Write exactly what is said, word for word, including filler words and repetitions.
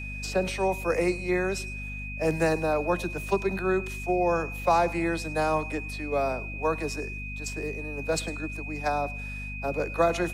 Central for eight years, and then uh, worked at the Flipping Group for five years, and now get to uh, work as a, just in an investment group that we have. Uh, but graduated